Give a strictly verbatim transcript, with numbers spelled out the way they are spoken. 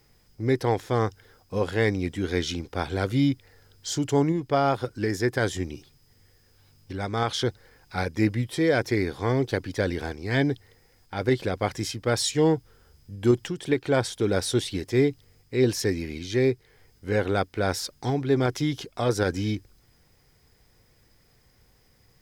mettant fin au règne du régime Pahlavi, soutenu par les États-Unis. La marche a débuté à Téhéran, capitale iranienne, avec la participation de toutes les classes de la société et elle s'est dirigée vers la place emblématique Azadi.